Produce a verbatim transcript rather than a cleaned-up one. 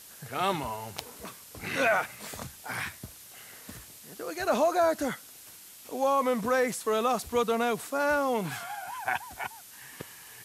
Come on. Do I get a hug, Arthur? A warm embrace for a lost brother now found.